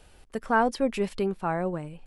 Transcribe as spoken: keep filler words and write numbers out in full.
The clouds were drifting far away.